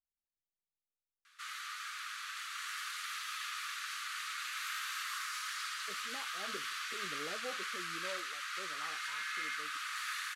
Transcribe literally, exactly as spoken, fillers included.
It's not on the same level because, you know, like, there's a lot of action and breaking.